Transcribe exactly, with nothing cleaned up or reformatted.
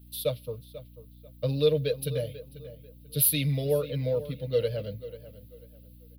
suffer a little bit today to see more and more people go to heaven.